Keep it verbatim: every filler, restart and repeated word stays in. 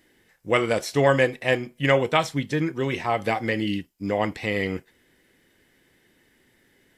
weather that storm. And, and, you know, with us, we didn't really have that many non-paying